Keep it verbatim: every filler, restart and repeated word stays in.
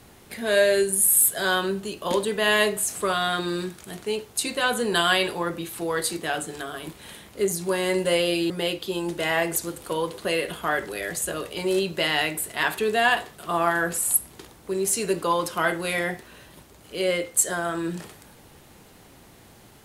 because um, the older bags from I think two thousand nine or before two thousand nine is when they were making bags with gold-plated hardware. So any bags after that are, when you see the gold hardware, it um,